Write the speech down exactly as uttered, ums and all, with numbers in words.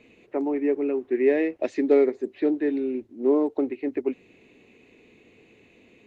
Estamos hoy día con las autoridades haciendo la recepción del nuevo contingente policial